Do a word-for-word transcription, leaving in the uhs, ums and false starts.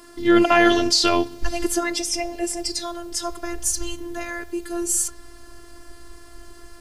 You're in Ireland, so... I think it's so interesting listening to Tollan talk about Sweden there, because